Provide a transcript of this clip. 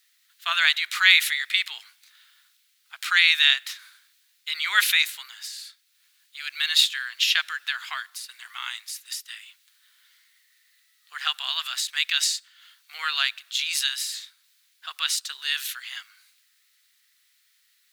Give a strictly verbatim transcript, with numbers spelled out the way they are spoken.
Father, I do pray for your people. I pray that in your faithfulness, you would minister and shepherd their hearts and their minds this day. Lord, help all of us. Make us more like Jesus. Help us to live for him.